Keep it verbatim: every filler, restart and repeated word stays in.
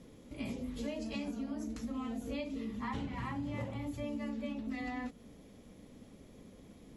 which is used to demonstrate earlier in single thing.